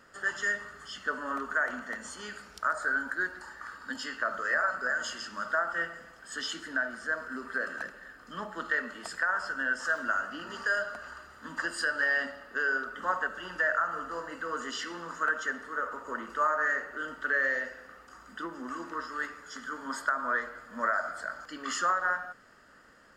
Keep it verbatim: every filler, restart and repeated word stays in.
Și că vom lucra intensiv, astfel încât în circa doi ani, doi ani și jumătate, să și finalizăm lucrările. Nu putem risca să ne lăsăm la limită încât să ne uh, poată prinde anul două mii douăzeci și unu fără centură ocolitoare între drumul Lugojului și drumul Stamorei-Moravița. Timișoara